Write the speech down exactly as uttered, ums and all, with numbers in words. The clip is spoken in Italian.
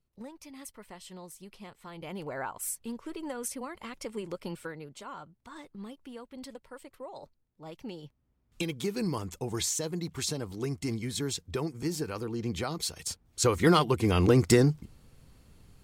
LinkedIn has professionals you can't find anywhere else, including those who aren't actively looking for a new job, but might be open to the perfect role, like me. In a given month, over seventy percent of LinkedIn users don't visit other leading job sites. So if you're not looking on LinkedIn,